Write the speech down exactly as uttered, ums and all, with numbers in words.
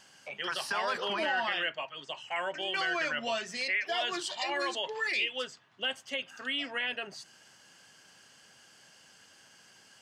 It was Priscilla, a horrible American ripoff. It was a horrible no, American ripoff. No, it wasn't. It that was, was horrible. It was great. It was, let's take three random...